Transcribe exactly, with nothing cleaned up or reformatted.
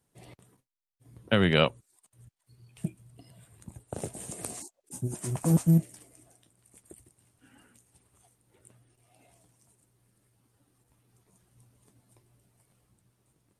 There we go.